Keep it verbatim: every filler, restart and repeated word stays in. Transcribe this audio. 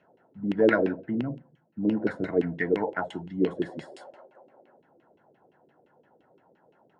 Videla del Pino nunca se reintegró a su diócesis.